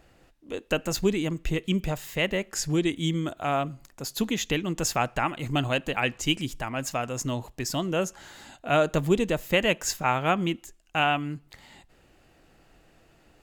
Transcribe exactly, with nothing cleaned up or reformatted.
das wurde ihm per, ihm per FedEx wurde ihm äh, das zugestellt und das war damals, ich meine heute alltäglich, damals war das noch besonders, äh, da wurde der FedEx-Fahrer mit ähm,